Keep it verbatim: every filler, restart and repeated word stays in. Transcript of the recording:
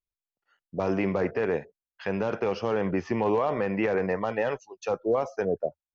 Baldin baitere, jendarte osoaren bizimodua mendiaren emanean funtsatua zen eta.